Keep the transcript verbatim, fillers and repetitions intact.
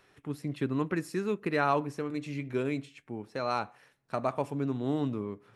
tipo, sentido. Eu não preciso criar algo extremamente gigante, tipo, sei lá, acabar com a fome no mundo,